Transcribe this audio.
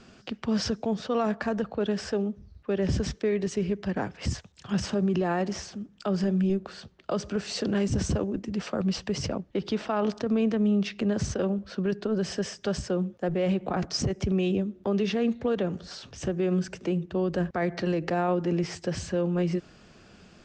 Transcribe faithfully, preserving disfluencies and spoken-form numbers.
que possa consolar cada coração por essas perdas irreparáveis. Aos familiares, aos amigos, aos profissionais da saúde de forma especial. E aqui falo também da minha indignação sobre toda essa situação da B R quatrocentos e setenta e seis, onde já imploramos. Sabemos que tem toda a parte legal de licitação, mas